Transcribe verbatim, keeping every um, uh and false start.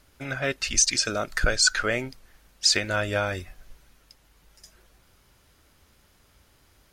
In der Vergangenheit hieß dieser Landkreis Khwaeng Senajai.